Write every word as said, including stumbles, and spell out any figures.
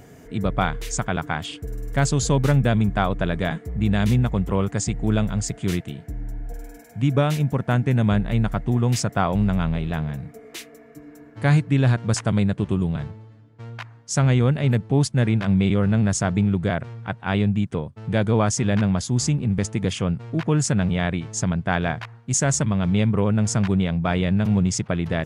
Iba pa, sa Kalakash. Kaso sobrang daming tao talaga, di namin nakontrol kasi kulang ang security. Di ba ang importante naman ay nakatulong sa taong nangangailangan? Kahit di lahat basta may natutulungan. Sa ngayon ay nag-post na rin ang mayor ng nasabing lugar, at ayon dito, gagawa sila ng masusing investigasyon ukol sa nangyari. Samantala, isa sa mga miyembro ng Sangguniang Bayan ng munisipalidad,